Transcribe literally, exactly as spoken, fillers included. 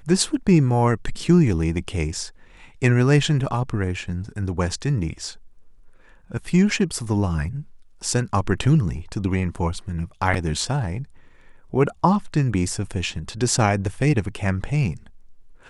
This would be more peculiarly the case in relation to operations in the West Indies. A few ships of the line, sent opportunely to the reinforcement of either side, would often be sufficient to decide the fate of a campaign.